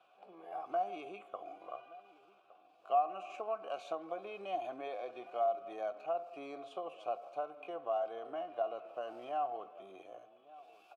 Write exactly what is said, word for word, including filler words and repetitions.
मैं यही कहूँगा, कॉन्स्टिट्यूएंट असेंबली ने हमें अधिकार दिया था, तीन सौ सत्तर के बारे में गलतफहमियाँ होती है।